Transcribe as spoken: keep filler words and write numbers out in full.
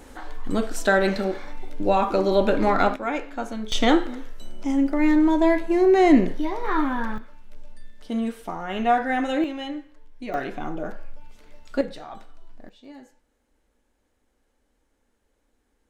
And look, starting to walk a little bit more upright, Cousin Chimp and Grandmother Human. Yeah. Can you find our Grandmother Human? You already found her. Good job. There she is.